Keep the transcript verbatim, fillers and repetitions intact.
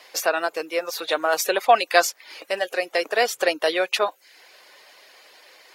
Estarán atendiendo sus llamadas telefónicas en el treinta y tres, treinta y ocho,